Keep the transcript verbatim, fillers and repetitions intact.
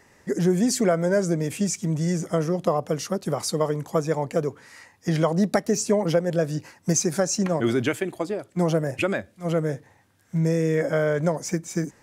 Je vis sous la menace de mes fils qui me disent « Un jour, tu n'auras pas le choix, tu vas recevoir une croisière en cadeau ». Et je leur dis « Pas question, jamais de la vie ». Mais c'est fascinant. Mais vous avez déjà fait une croisière ? Non, jamais. Jamais ? Non, jamais. Mais euh, non, c'est, c'est,